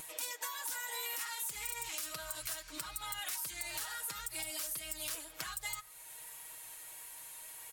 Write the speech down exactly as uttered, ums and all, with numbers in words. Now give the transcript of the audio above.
Как мама Россия, правда?